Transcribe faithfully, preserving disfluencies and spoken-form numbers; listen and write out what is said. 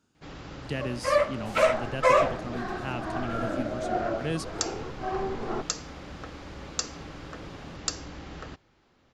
debt is, you know, the debt that people coming, have coming out of university, whatever it is.